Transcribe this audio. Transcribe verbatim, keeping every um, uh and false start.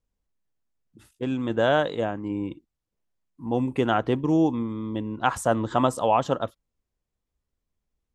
الفيلم ده يعني ممكن اعتبره من احسن خمس او عشر افلام.